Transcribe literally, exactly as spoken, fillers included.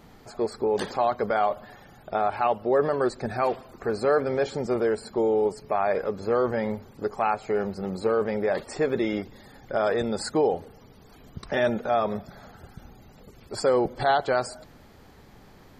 School to talk about uh, how board members can help preserve the missions of their schools by observing the classrooms and observing the activity uh, in the school. And um, so Patch asked